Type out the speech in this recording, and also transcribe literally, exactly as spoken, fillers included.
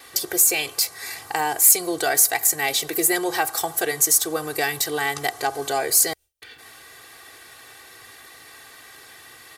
twenty percent uh, single dose vaccination, because then we'll have confidence as to when we're going to land that double dose. And